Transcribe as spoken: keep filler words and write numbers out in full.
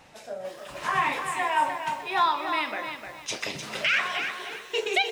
Alright, so, y'all remember.